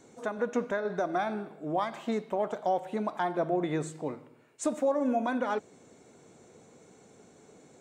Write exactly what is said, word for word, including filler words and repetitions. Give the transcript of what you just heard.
attempted to tell the man what he thought of him and about his school. So for a moment, I'll